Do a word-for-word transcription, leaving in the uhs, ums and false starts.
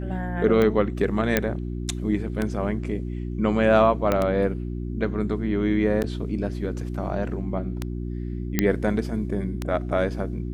Claro. Pero de cualquier manera hubiese pensado en que no me daba para ver de pronto que yo vivía eso y la ciudad se estaba derrumbando y ver tan desatenta- ta- desa-